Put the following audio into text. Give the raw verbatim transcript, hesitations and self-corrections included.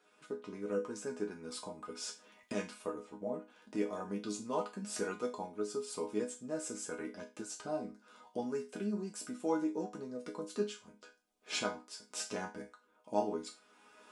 perfectly represented in this Congress. And furthermore, the Army does not consider the Congress of Soviets necessary at this time, only three weeks before the opening of the Constituent. Shouts and stamping, always